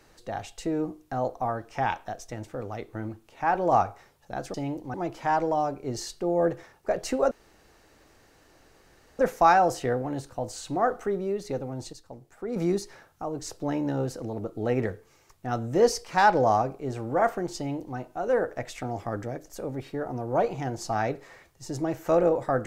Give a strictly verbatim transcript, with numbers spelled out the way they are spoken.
dash two L R cat. That stands for Lightroom Catalog. So that's where my, my catalog is stored. I've got two other other files here. One is called Smart Previews. The other one is just called Previews. I'll explain those a little bit later. Now this catalog is referencing my other external hard drive that's over here on the right hand side. This is my photo hard drive.